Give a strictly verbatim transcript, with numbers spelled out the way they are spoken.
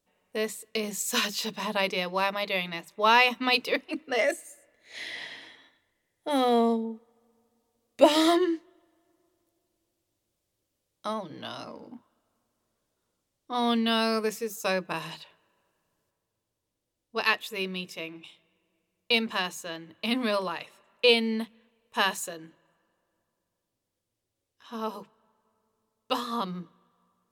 This is such a bad idea. Why am I doing this? Why am I doing this? Oh. Bum. Oh no. Oh no, this is so bad. We're actually meeting in person, in real life, in person. Oh, bum.